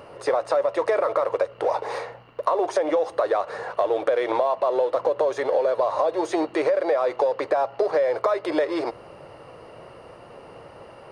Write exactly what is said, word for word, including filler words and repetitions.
Saivat jo kerran karkotettua. Aluksen johtaja, alun perin maapallolta kotoisin oleva Hajusintti Herne aikoo pitää puheen kaikille ihmisille.